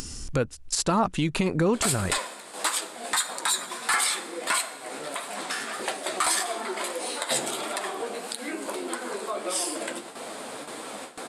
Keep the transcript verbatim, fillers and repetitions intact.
But stop, you can't go tonight.